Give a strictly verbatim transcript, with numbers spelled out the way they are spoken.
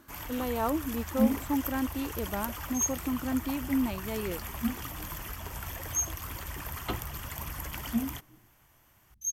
खोलायाव बिखौ संक्रान्ति एबा मकर संक्रान्ति बुंनाय जायो।